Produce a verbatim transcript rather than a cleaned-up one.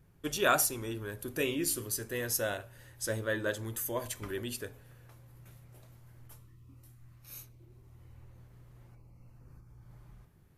odiassem mesmo, né? Tu tem isso? Você tem essa, essa rivalidade muito forte com o gremista?